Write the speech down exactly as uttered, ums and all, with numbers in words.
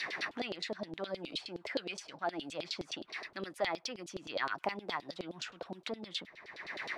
那也是很多的女性特别喜欢的一件事情。那么在这个季节啊，肝胆的这种疏通真的是